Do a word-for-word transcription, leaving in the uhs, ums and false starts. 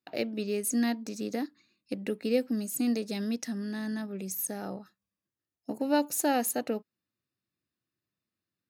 ebbiri ezinaddirira eddukire ku misinde gya mita munaana buli ssaawa. Okuva ku ssaawa ssatu